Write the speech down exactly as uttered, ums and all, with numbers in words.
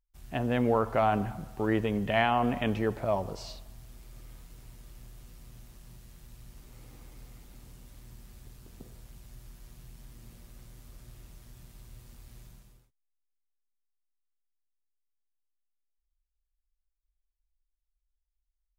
And then work on breathing down into your pelvis.